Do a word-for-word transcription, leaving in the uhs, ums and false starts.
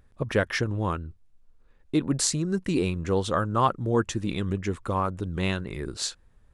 Objection one. It would seem that the angels are not more to the image of God than man is.